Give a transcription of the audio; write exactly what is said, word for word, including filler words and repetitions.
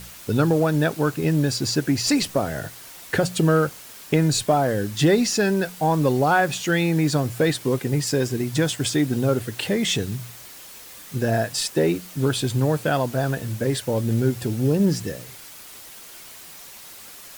the number one network in Mississippi, C Spire, customer inspired. Jason on the live stream, he's on Facebook, and he says that he just received a notification that State versus North Alabama in baseball have been moved to Wednesday.